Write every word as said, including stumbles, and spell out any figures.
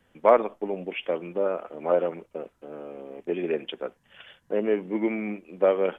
бардык булум бурчтарында майрам белгиленип жатат. Эми бүгүн дагы